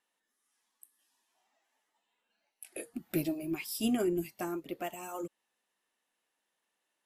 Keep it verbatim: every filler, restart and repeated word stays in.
Pero me imagino que no estaban preparados.